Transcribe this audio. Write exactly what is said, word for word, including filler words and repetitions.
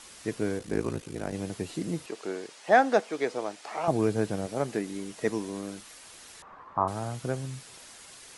이제 그 멜버른 쪽이나 아니면 그 시드니 쪽 그 해안가 쪽에서만 다 모여 살잖아 사람들이 대부분. 아 그러면